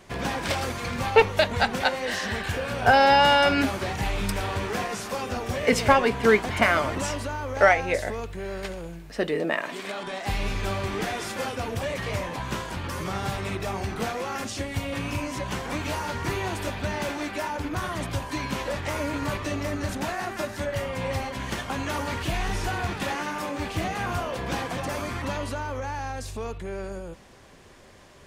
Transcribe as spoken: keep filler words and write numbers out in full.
um, it's probably three pounds right here. So do the math. For good.